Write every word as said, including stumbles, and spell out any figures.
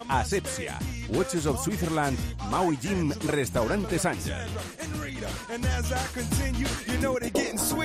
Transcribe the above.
Asepsia, Watches of Switzerland, Maui Gym, Restaurante Sanja.